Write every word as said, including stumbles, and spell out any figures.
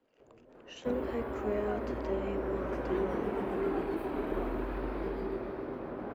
Shanghai Korea Today was the